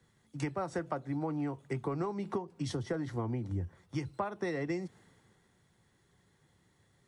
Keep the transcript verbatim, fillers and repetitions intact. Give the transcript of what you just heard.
y que pasa a ser patrimonio económico y social de su familia, y es parte de la herencia